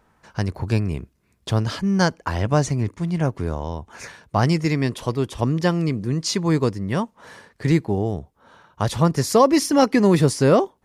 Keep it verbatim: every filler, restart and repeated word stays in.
아니 고객님, 전 한낱 알바생일 뿐이라고요. 많이 드리면 저도 점장님 눈치 보이거든요. 그리고 아 저한테 서비스 맡겨놓으셨어요?